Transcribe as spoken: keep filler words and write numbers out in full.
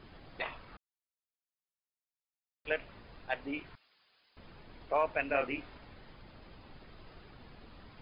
Yeah. Let's at the top end of the